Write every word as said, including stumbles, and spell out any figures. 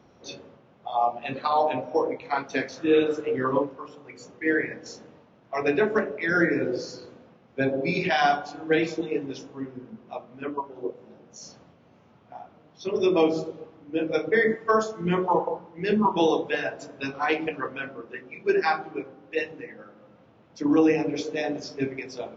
um, and how important context is and your own personal experience are the different areas that we have generationally in this room of memorable events. Uh, some of the most, the very first memorable, memorable event that I can remember that you would have to have been there to really understand the significance of